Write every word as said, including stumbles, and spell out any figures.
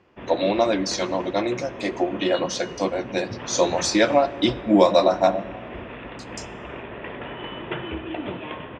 como una división orgánica que cubría los sectores de Somosierra y Guadalajara.